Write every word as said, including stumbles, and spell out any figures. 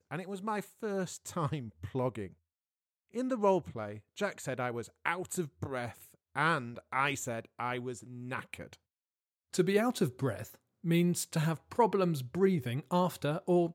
and it was my first time plogging. In the roleplay, Jack said I was out of breath, and I said I was knackered. To be out of breath means to have problems breathing after or